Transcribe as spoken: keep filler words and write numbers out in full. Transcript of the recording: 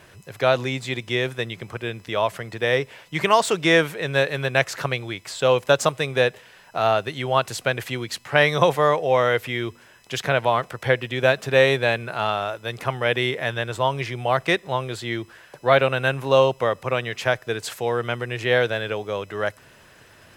If God leads you to give, then you can put it into the offering today. You can also give in the in the next coming weeks. So if that's something that uh, that you want to spend a few weeks praying over, or if you just kind of aren't prepared to do that today, then uh, then come ready. And then as long as you mark it, as long as you write on an envelope or put on your check that it's for Remember Niger, then it'll go direct.